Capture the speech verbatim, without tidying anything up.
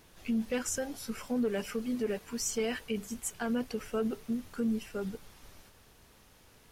Une personne souffrant de la phobie de la poussière est dite amatophobe ou coniphobe.